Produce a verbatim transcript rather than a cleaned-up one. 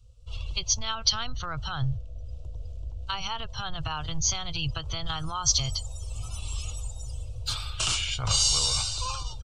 It's now time for a pun. I had a pun about insanity, but then I lost it. Shut up, Willa.